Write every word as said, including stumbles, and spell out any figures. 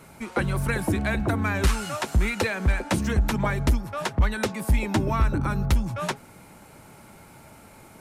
And your friends they enter my room. Me them eh, straight to my two. When you looking for me one and two.